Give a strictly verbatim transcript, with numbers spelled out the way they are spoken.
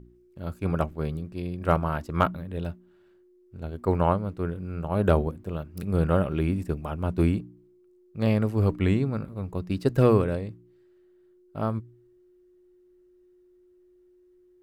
À, khi mà đọc về những cái drama trên mạng ấy, đấy là là cái câu nói mà tôi đã nói ở đầu ấy, tức là những người nói đạo lý thì thường bán ma túy. Nghe nó vừa hợp lý mà nó còn có tí chất thơ ở đấy. À,